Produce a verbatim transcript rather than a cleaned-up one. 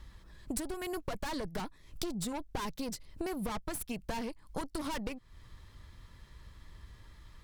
ਜਦੋਂ ਮੈਨੂੰ ਪਤਾ ਲੱਗਾ ਕਿ ਜੋ ਪੈਕੇਜ ਮੈਂ ਵਾਪਸ ਕੀਤਾ ਹੈ ਉਹ ਤੁਹਾਡੇ